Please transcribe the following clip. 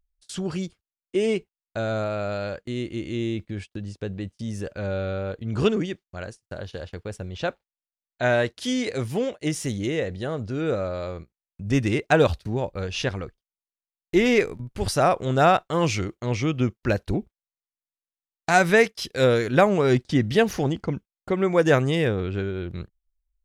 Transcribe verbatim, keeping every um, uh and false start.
souris et, euh, et, et, et que je te dise pas de bêtises, euh, une grenouille, voilà, ça, à chaque fois ça m'échappe, euh, qui vont essayer eh bien, de, euh, d'aider à leur tour euh, Sherlock. Et pour ça, on a un jeu, un jeu de plateau, avec, euh, là, on, euh, qui est bien fourni, comme, comme le mois dernier, euh, je,